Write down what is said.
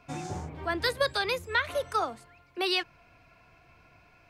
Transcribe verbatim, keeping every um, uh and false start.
¡Cuántos botones mágicos! Me llevo...